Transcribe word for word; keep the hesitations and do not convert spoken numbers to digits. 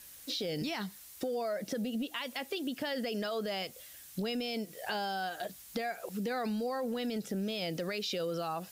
Yeah. For to be, be I, I think because they know that women, uh, there there are more women to men. The ratio is off.